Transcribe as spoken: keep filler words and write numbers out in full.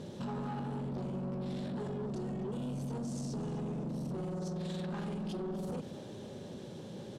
Underneath the surface, I can feel